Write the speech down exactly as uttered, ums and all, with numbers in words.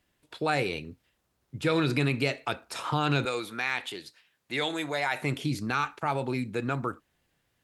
playing, Jonah's going to get a ton of those matches. The only way I think he's not probably the number